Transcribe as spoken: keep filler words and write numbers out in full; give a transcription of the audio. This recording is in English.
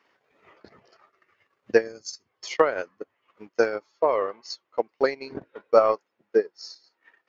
There's a thread in their forums complaining about this.